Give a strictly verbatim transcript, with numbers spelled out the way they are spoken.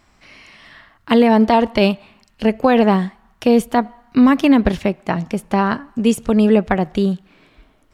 Al levantarte, recuerda que esta máquina perfecta que está disponible para ti